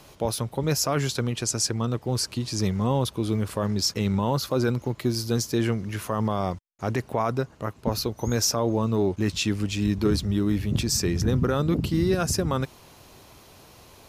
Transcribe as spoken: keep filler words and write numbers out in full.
possam começar justamente essa semana com os kits em mãos, com os uniformes em mãos, fazendo com que os estudantes estejam de forma adequada para que possam começar o ano letivo de dois mil e vinte e seis. Lembrando que a semana